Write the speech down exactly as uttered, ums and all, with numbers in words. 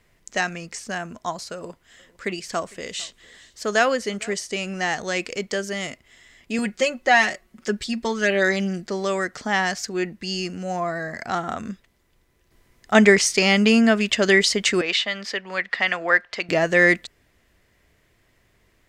that makes them also pretty selfish. So that was interesting that, like, it doesn't, you would think that the people that are in the lower class would be more, um, understanding of each other's situations and would kind of work together.